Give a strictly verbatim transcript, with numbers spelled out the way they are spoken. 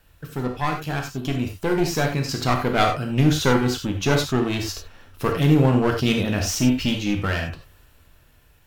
for the podcast, but give me thirty seconds to talk about a new service we just released for anyone working in a C P G brand.